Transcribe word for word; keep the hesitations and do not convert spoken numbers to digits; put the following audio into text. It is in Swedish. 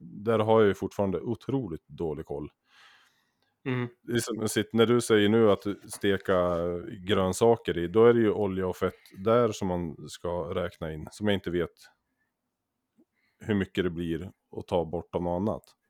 där har jag ju fortfarande otroligt dålig koll. Mm. När du säger nu att steka grönsaker i, då är det ju olja och fett där som man ska räkna in, som jag inte vet hur mycket det blir att ta bort av något annat.